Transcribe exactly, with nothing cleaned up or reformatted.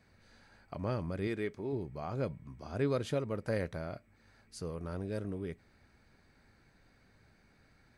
అమ్మా మరి రేపు బాగా భారీ వర్షాలు పడతాయట. సో నాన్నగారు నువ్వు